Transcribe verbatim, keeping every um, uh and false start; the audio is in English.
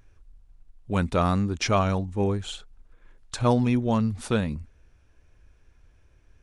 went on the child voice. Tell me one thing.